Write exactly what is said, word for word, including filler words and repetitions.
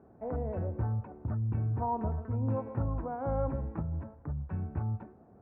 I'm a king of the world.